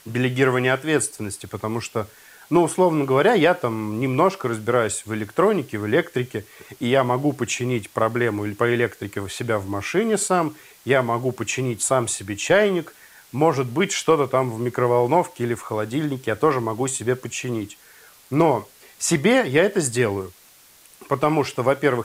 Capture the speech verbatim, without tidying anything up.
делегирование ответственности, потому что, ну, условно говоря, я там немножко разбираюсь в электронике, в электрике, и я могу починить проблему или по электрике у себя в машине сам, я могу починить сам себе чайник, может быть, что-то там в микроволновке или в холодильнике я тоже могу себе починить. Но себе я это сделаю, потому что, во-первых,